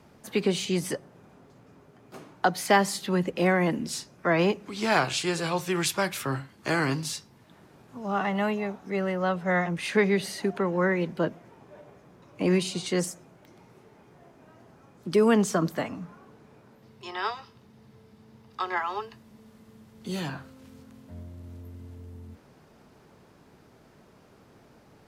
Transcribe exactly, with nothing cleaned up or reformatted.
It's because she's obsessed with errands, right? Well, yeah, she has a healthy respect for errands. Well, I know you really love her. I'm sure you're super worried, but maybe she's just doing something. You know? On her own? Yeah.